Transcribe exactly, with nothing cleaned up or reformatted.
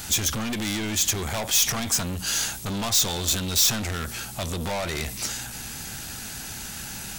which is going to be used to help strengthen the muscles in the center of the body.